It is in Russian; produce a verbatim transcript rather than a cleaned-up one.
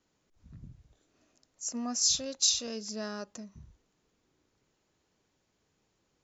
сумасшедшие азиаты